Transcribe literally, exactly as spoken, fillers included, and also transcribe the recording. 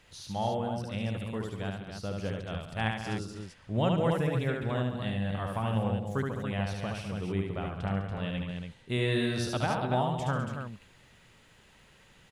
small ones, and of course we got to the subject of taxes. One more thing here, Glenn, and our final frequently asked question of the week about retirement planning is about long-term